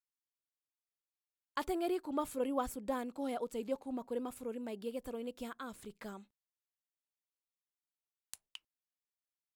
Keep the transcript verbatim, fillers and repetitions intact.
Ateng'eri kuma bũrũri wa Sudan kũhoya ũteithio kuma kũrĩ mabũrũri maingĩ gĩtarũ-inĩ kĩa Afrika.